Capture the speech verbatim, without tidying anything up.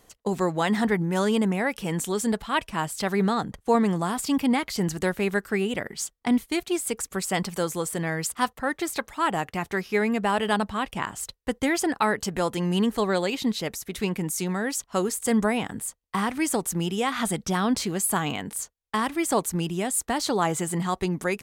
Over one hundred million Americans listen to podcasts every month, forming lasting connections with their favorite creators. And fifty-six percent of those listeners have purchased a product after hearing about it on a podcast. But there's an art to building meaningful relationships between consumers, hosts, and brands. Ad Results Media has it down to a science. Ad Results Media specializes in helping break